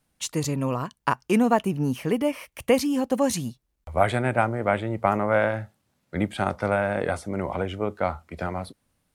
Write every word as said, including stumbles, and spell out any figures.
čtyři tečka nula a inovativních lidech, kteří ho tvoří. Vážené dámy, vážení pánové, milí přátelé, já se jmenuji Aleš Vilka, vítám vás